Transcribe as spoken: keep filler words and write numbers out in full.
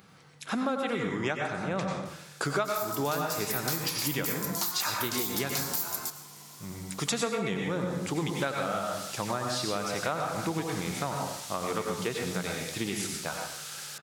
한마디로 요약하면 그가 고도한 재산을 죽이려는 자객의 이야기입니다. 음, 구체적인 내용은 조금 이따가 경환 씨와 제가 낭독을 통해서 어, 여러분께 전달해 드리겠습니다.